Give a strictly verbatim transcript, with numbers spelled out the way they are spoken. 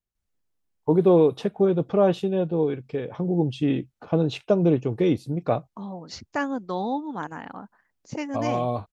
거기도 체코에도 프라하 시내도 이렇게 한국 음식 하는 식당들이 좀 꽤 있습니까? 어, 식당은 너무 많아요. 최근에, 아,